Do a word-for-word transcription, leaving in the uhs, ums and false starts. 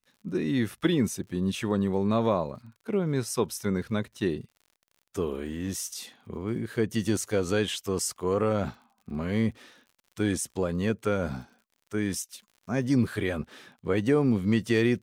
Да и в принципе ничего не волновало, кроме собственных ногтей. «То есть вы хотите сказать, что скоро мы, то есть планета, то есть один хрен, войдем в метеорит